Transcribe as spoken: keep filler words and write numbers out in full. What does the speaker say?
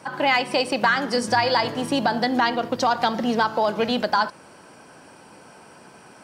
ICIC bank, just dial, ITC, बंधन bank और कुछ और कंपनीज में आपको ऑलरेडी बता